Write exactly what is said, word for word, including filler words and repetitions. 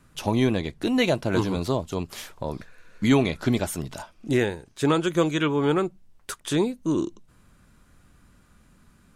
정희윤에게 끝내기 안타를 내주면서 좀 어, 위용에 금이 갔습니다. 예, 지난주 경기를 보면은 특징이 그